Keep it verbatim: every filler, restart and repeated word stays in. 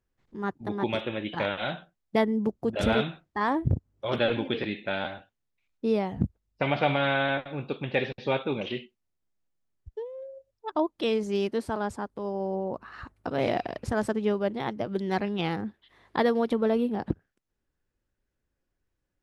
Buku matematika matematika dan buku dalam cerita oh itu dalam buku mirip. cerita. Iya, Sama-sama untuk mencari sesuatu nggak sih? oke sih itu salah satu apa ya? Salah satu jawabannya ada benarnya. Ada mau coba lagi nggak?